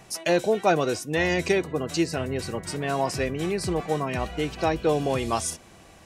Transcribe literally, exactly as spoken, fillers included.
えー、今回もですね、渓谷の小さなニュースの詰め合わせ、ミニニュースのコーナーやっていきたいと思います。